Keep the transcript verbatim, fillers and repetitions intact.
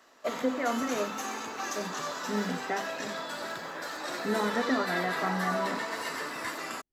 Es que este hombre es, es un desastre. No, yo tengo que hablar con mi amigo.